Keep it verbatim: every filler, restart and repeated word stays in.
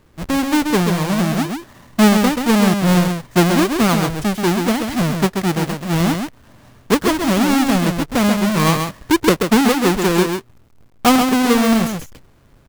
Tuy nhiên thì ngộ hở, nhưng các doanh nghiệp này vẫn bước vào một chi phí giá thành cực kỳ đắt giá. Cũng không thể nghi rằng là quyết tâm của họ tiếp tục hướng đến vũ trụ. Elon Musk,